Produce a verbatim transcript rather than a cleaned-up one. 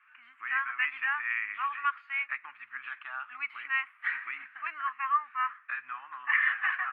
Oui, bah oui, c'était... Georges Marchais. Avec mon petit pull jacquard. Louis de Funès. Oui. Vous pouvez nous en faire un ou pas? euh, Non, non, déjà...